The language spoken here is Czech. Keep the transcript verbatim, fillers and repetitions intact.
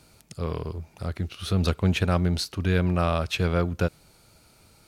nějakým způsobem zakončená mým studiem na ČVUT.